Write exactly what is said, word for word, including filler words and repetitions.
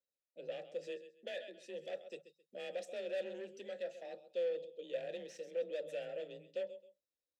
Esatto, sì. Beh, sì, infatti, ma basta vedere l'ultima che ha fatto tipo ieri, mi sembra due a zero, ha vinto.